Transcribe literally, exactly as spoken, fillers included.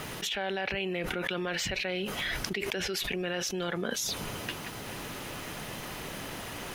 mostrar a la reina y proclamarse rey, dicta sus primeras normas.